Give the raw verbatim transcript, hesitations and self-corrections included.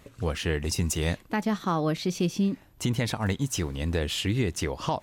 我是林信杰。大家好，我是谢欣。今天是二零一九年的十月九号，